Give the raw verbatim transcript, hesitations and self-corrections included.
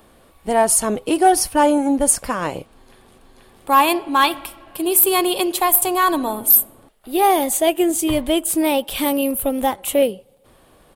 There are some eagles flying in the sky. Brian, Mike, can you see any interesting animals? Yes, I can see a big snake hanging from that tree.